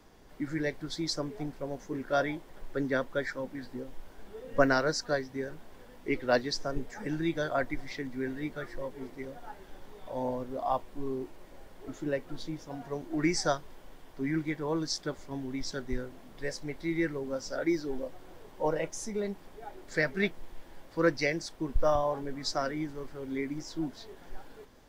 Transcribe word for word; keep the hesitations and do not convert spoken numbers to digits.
If you like to see something from a Fulkari, Punjab ka shop is there. Banaras ka is there. एक Rajasthan jewellery का artificial jewellery का shop is there. और आप if you like to C some from Orissa तो you will get all stuff from Orissa there. Dress material होगा, साड़ीज होगा और excellent fabric for a gents kurta और मे बी साड़ीज और फॉर लेडीज सूट्स.